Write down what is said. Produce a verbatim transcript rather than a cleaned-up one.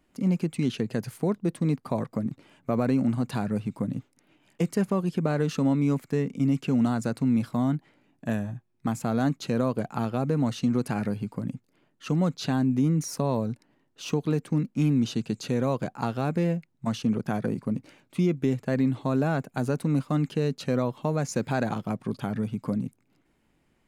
اینه که توی شرکت فورد بتونید کار کنید و برای اونها طراحی کنید. اتفاقی که برای شما میفته اینه که اونا ازتون میخوان مثلا چراغ عقب ماشین رو طراحی کنید. شما چندین سال شغلتون این میشه که چراغ عقب ماشین رو طراحی کنید. توی بهترین حالت ازتون میخوان که چراغ‌ها و سپر عقب رو طراحی کنید.